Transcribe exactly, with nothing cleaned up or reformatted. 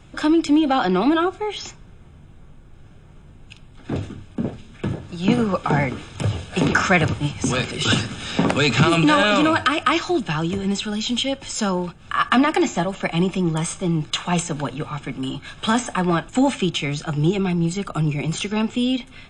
Coming to me about annulment offers? You are incredibly selfish. Wait, wait calm you know, down. You know what? I, I hold value in this relationship, so I, I'm not going to settle for anything less than twice of what you offered me. Plus, I want full features of me and my music on your Instagram feed.